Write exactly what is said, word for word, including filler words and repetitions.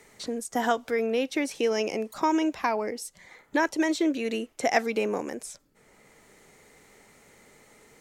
to help bring nature's healing and calming powers, not to mention beauty, to everyday moments.